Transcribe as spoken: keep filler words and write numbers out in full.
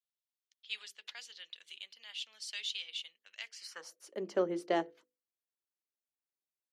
He was the president of the International Association of Exorcists until his death.